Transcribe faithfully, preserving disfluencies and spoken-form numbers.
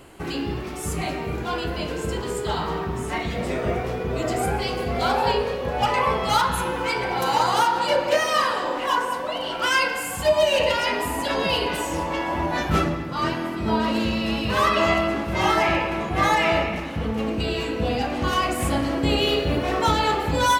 Say funny things to the stars. How do you do it? You just think lovely, wonderful thoughts, and off you go! How sweet! I'm sweet! I'm sweet! I'm flying! Flying! Flying! Flying! Me way up high, suddenly, my own flying!